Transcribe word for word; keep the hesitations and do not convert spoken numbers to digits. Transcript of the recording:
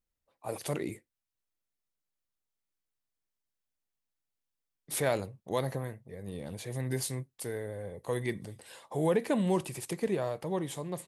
هتختار ايه؟ فعلا وانا كمان يعني انا شايف ان ديس نوت قوي جدا. هو ريكا مورتي تفتكر يعتبر يصنف